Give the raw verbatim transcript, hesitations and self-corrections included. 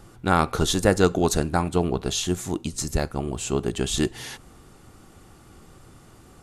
那可是在这个过程当中，我的师父一直在跟我说的就是